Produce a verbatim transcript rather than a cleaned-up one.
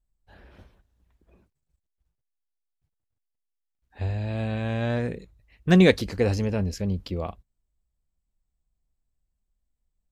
へえ。何がきっかけで始めたんですか、日記は。